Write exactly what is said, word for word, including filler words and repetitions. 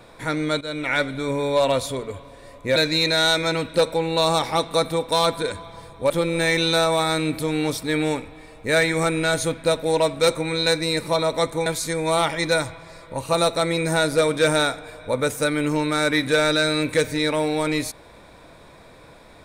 محمدا عبده ورسوله. يا الذين آمنوا اتقوا الله حق تقاته وتن إلا وأنتم مسلمون. يا أيها الناس اتقوا ربكم الذي خلقكم نفس واحدة وخلق منها زوجها وبث منهما رجالا كثيرا ونساء